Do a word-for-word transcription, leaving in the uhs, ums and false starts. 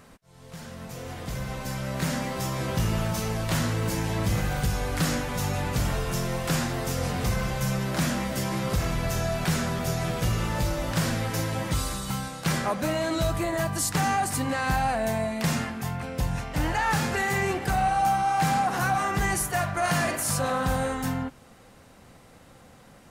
I've been looking at the stars tonight, and I think, oh, how I miss that bright sun.